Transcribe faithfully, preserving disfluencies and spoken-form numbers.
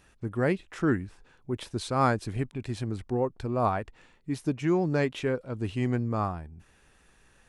The great truth which the science of hypnotism has brought to light is the dual nature of the human mind.